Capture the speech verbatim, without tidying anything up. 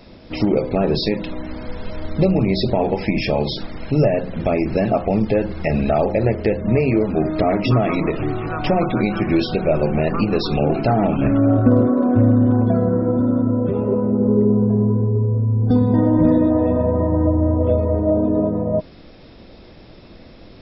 through a plebiscite, the municipal officials, led by then-appointed and now-elected Mayor Mukhtar Junaid, tried to introduce development in the small town.